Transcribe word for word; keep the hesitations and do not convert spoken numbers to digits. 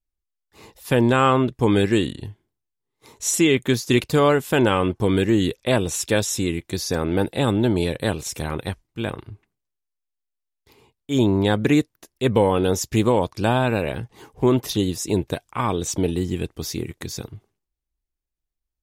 Fernand Pomery. Cirkusdirektör Fernand Pomery älskar cirkusen, men ännu mer älskar han äpplen. Inga-Britt är barnens privatlärare. Hon trivs inte alls med livet på cirkusen.